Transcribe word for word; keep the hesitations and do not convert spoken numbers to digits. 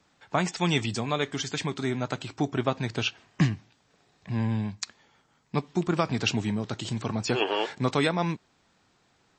Państwo nie widzą, no ale jak już jesteśmy tutaj na takich półprywatnych też... no półprywatnie też mówimy o takich informacjach, mhm. no to ja mam